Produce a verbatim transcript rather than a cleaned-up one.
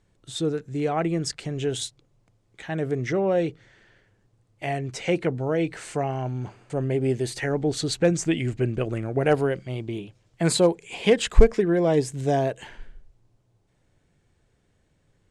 so that the audience can just kind of enjoy and take a break from from maybe this terrible suspense that you've been building or whatever it may be. And so Hitch quickly realized that